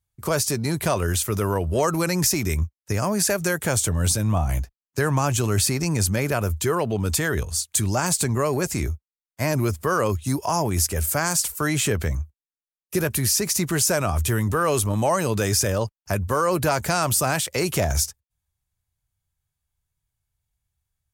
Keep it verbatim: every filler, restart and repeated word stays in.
Requested new colors for their award-winning seating, they always have their customers in mind. Their modular seating is made out of durable materials to last and grow with you. And with Burrow, you always get fast, free shipping. Get up to sixty percent off during Burrow's Memorial Day sale at burrow dot com slash acast.